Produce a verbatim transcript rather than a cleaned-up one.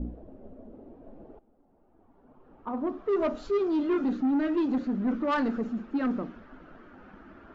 А вот ты вообще не любишь, ненавидишь из виртуальных ассистентов.